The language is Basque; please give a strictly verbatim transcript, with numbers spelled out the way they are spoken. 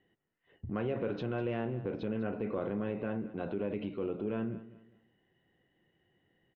Maila pertsonalean, pertsonen arteko harremanetan, naturarekiko loturan...